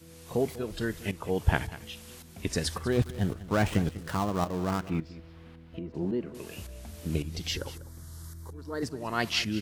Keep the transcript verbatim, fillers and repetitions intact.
Cold filtered and cold packaged. It's as crisp and refreshing as the Colorado Rockies. It is literally made to chill. Coors Light is the one I choose